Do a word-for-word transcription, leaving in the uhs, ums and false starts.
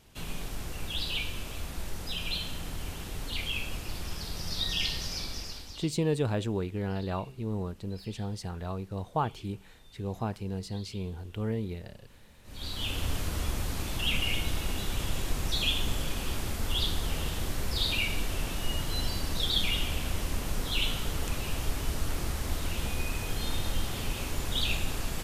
这期呢就还是我一个人来聊，因为我真的非常想聊一个话题，这个话题呢相信很多人也